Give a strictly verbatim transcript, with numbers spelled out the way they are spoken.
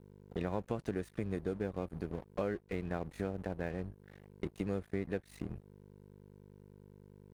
Il remporte le sprint de Doberhoff devant Ole Einar Bjørndalen et Timofey Lobšin.